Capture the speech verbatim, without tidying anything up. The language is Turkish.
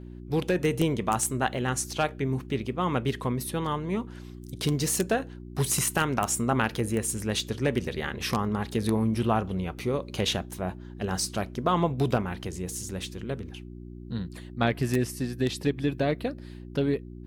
Burada dediğin gibi aslında Alan Strack bir muhbir gibi ama bir komisyon almıyor. İkincisi de bu sistem de aslında merkeziyetsizleştirilebilir. Yani şu an merkezi oyuncular bunu yapıyor. Keşef ve Alan Strack gibi ama bu da merkeziyetsizleştirilebilir. Hmm. Merkeziyetsizleştirebilir derken tabii